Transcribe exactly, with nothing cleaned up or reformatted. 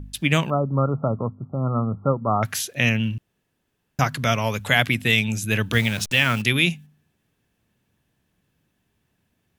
We don't ride motorcycles to stand on the soapbox and talk about all the crappy things that are bringing us down, do we?